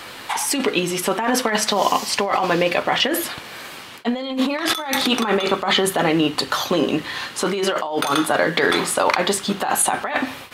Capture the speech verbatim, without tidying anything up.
super easy. So that is where I still store all my makeup brushes. And then in here's where I keep my makeup brushes that I need to clean. So these are all ones that are dirty, so I just keep that separate.